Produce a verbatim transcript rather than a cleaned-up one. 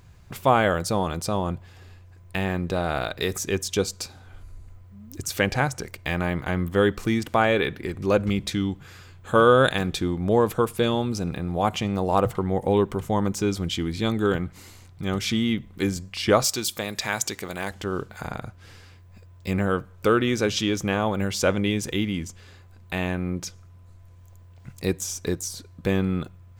fire and so on and so on. And uh, it's it's just it's fantastic, and I'm I'm very pleased by it. It, it led me to her and to more of her films, and, and watching a lot of her more older performances when she was younger. And you know, she is just as fantastic of an actor uh, in her thirties as she is now in her seventies, eighties, and it's it's been